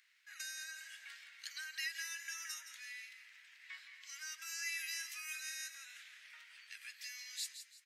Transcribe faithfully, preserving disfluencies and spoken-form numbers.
Everything was